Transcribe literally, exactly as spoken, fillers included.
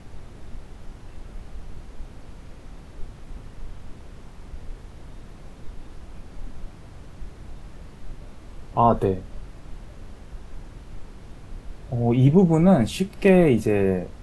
아, 네. 어 이 부분은 쉽게 이제